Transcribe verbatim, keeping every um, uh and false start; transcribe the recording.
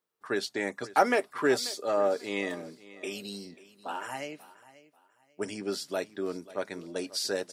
Chris then, because I met Chris uh, in eighty-five when he was like doing fucking late sets